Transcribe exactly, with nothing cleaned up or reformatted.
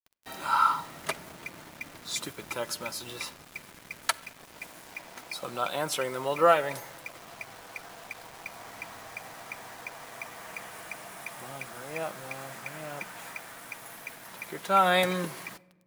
Stupid text messages. So I'm not answering them while driving. Come on, hurry up, man, hurry up. Take your time.